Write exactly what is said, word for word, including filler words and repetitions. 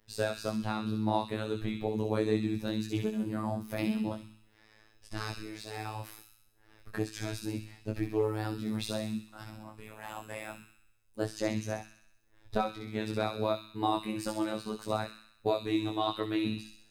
yourself sometimes and mocking other people the way they do things, even in your own family. Stop yourself. Because trust me, the people around you are saying, I don't want to be around them. Let's change that. Talk to your kids about what mocking someone else looks like, what being a mocker means.